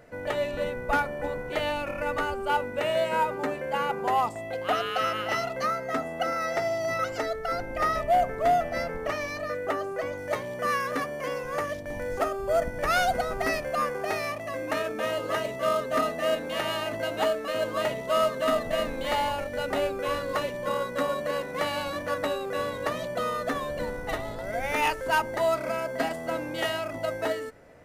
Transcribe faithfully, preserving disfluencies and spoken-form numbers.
Tem limpar com terra, mas a veia muita bosta. Quanta merda nessa ilha, eu tocava correnteira. Só sem sentar até hoje, só por causa dessa merda. Me melei todo de merda, me melei todo de merda, me melei todo de merda, me melei todo de merda. Essa porra dessa merda fez